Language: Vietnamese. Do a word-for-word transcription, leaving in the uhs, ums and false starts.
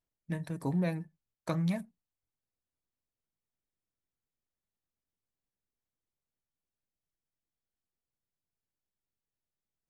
nên tôi cũng đang cân nhắc.